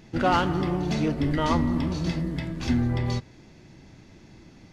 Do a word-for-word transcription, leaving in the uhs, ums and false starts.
กันnhững năm